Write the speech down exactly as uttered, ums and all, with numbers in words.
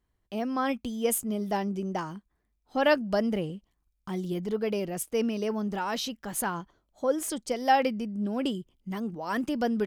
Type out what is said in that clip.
MRTS. ನಿಲ್ದಾಣ್ದಿಂದ ಹೊರಗ್ ಬಂದ್ರೆ ಅಲ್ಲ್ ಎದ್ರುಗಡೆ ರಸ್ತೆ ಮೇಲೆ ಒಂದ್ರಾಶಿ ಕಸ, ಹೊಲ್ಸು ಚೆಲ್ಲಾಡಿದ್ದಿದ್ ನೋಡಿ ನಂಗ್ ವಾಂತಿ ಬಂದ್ಬಿಡ್ತು.